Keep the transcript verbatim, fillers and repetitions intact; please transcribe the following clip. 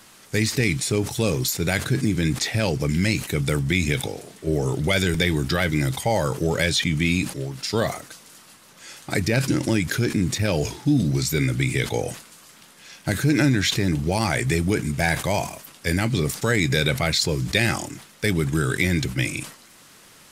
They stayed so close that I couldn't even tell the make of their vehicle, or whether they were driving a car or S U V or truck. I definitely couldn't tell who was in the vehicle. I couldn't understand why they wouldn't back off, and I was afraid that if I slowed down, they would rear end me.